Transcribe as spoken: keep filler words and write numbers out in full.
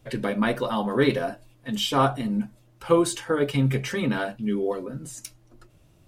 directed by Michael Almereyda, and shot in post-Hurricane Katrina New Orleans.